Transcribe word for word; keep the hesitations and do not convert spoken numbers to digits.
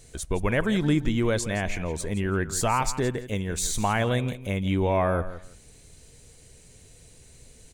But whenever you leave the U S Nationals and you're exhausted and you're smiling and you are